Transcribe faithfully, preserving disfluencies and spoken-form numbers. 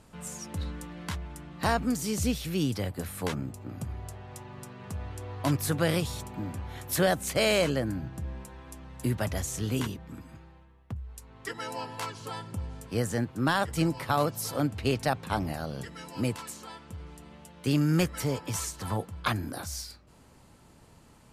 haben sie sich wiedergefunden. Um zu berichten, zu erzählen über das Leben. Hier sind Martin Kautz und Peter Pangerl mit Die Mitte ist woanders.